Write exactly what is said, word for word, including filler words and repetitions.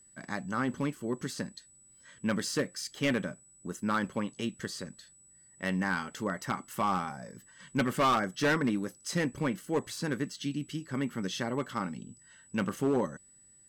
at nine point four percent. Number six, Canada, with nine point eight percent. And now to our top five. Number five, Germany, with ten point four percent of its G D P coming from the shadow economy. Number four,